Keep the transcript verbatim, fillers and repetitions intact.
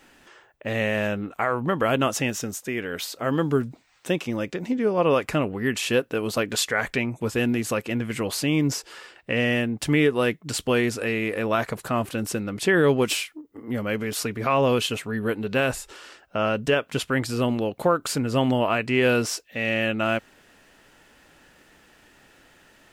And I remember, I'd not seen it since theaters. I remember thinking, like, didn't he do a lot of like kind of weird shit that was like distracting within these like individual scenes? And to me, it like displays a, a lack of confidence in the material, which, you know, maybe it's Sleepy Hollow, it's just rewritten to death. Uh, Depp just brings his own little quirks and his own little ideas, and I